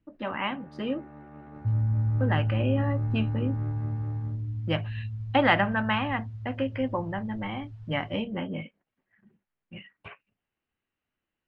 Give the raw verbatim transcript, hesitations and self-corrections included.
Nước châu Á một xíu, với lại cái uh, chi phí. Dạ, ấy là Đông Nam Á anh, cái cái cái vùng Đông Nam Á. Dạ, ý là vậy.